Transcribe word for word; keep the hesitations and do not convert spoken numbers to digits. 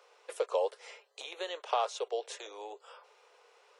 difficult, even impossible to